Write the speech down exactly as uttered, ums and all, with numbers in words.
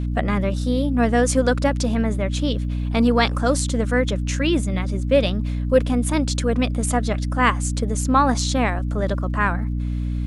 But neither he nor those who looked up to him as their chief, and who went close to the verge of treason at his bidding, would consent to admit the subject class to the smallest share of political power.